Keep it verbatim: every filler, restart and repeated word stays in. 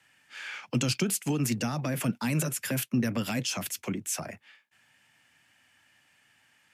Unterstützt wurden sie dabei von Einsatzkräften der Bereitschaftspolizei.